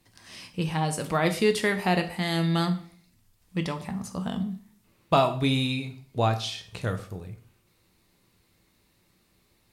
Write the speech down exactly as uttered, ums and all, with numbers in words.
He has a bright future ahead of him. We don't cancel him. But we watch carefully.